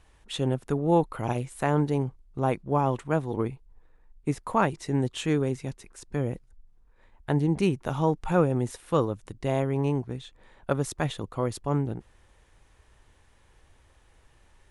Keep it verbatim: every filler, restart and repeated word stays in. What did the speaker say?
of the war cry sounding like wild revelry is quite in the true Asiatic spirit, and indeed the whole poem is full of the daring English of a special correspondent.